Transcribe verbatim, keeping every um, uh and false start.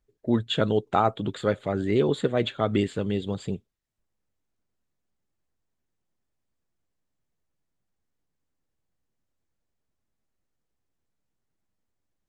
curte anotar tudo que você vai fazer ou você vai de cabeça mesmo assim?